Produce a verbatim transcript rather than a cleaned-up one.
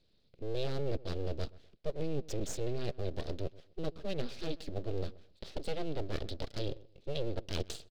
ꯃꯤꯌꯥꯝꯅ ꯄꯥꯝꯅꯕ ꯄꯨꯛꯅꯤꯡ ꯆꯤꯡꯁꯤꯟꯅꯤꯡꯉꯥꯏ ꯑꯣꯏꯕ ꯑꯗꯨ ꯃꯈꯣꯏꯅ ꯍꯥꯏꯈꯤꯕꯒꯨꯝꯅ ꯐꯖꯔꯝꯗꯕ ꯑꯗꯨꯗ ꯑꯩ ꯅꯤꯡꯕ ꯀꯥꯏꯈꯤ꯫